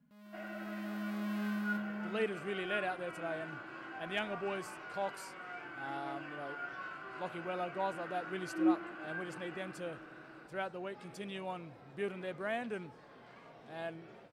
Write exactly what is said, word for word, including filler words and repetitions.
The leaders really led out there today, and, and the younger boys, Cox, um, you know, Lockie Weller, guys like that really stood up, and we just need them to, throughout the week, continue on building their brand and and